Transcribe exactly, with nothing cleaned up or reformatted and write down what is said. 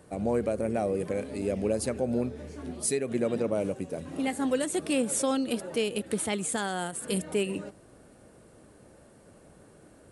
A móvil para traslado y, y ambulancia común, cero kilómetros para el hospital. ¿Y las ambulancias que son este, especializadas? Este...